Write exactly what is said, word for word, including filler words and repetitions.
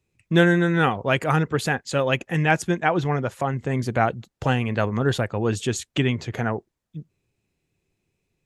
No, no, no, no, like one hundred percent. So like, and that's been, that was one of the fun things about playing in Double Motorcycle was just getting to kind of